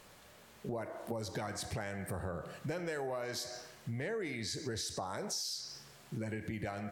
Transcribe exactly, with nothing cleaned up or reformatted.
what was God's plan for her. Then there was Mary's response, let it be done